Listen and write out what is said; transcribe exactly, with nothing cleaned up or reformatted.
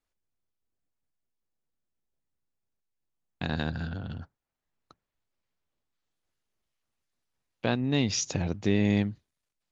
Ee, Ben ne isterdim?